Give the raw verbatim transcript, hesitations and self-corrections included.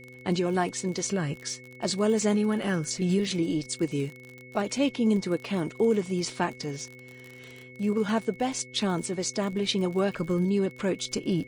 and your likes and dislikes, as well as anyone else who usually eats with you. By taking into account all of these factors, you will have the best chance of establishing a workable new approach to eat.